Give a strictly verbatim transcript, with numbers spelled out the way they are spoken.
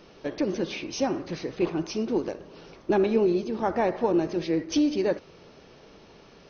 呃，政策取向这是非常清楚的。那么用一句话概括呢，就是积极的。